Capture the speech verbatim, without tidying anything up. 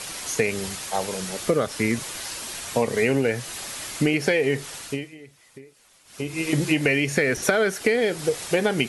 se encabronó, pero así horrible. Me dice y, y, y, y, y me dice, ¿sabes qué? Ven a mi